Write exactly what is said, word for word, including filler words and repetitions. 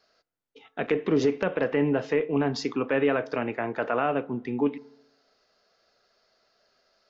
Aquest projecte pretén de fer una enciclopèdia electrònica en català de contingut